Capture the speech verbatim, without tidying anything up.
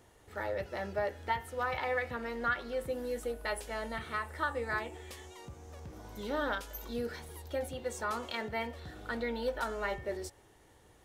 with them, but that's why I recommend not using music that's gonna have copyright. Yeah, you can see the song, and then underneath on like the